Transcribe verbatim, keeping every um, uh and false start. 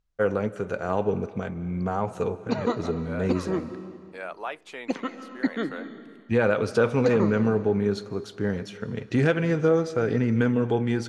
length of the album with my mouth open. It was amazing. Yeah, life-changing experience, right? Yeah, that was definitely a memorable musical experience for me. Do you have any of those? Uh, any memorable music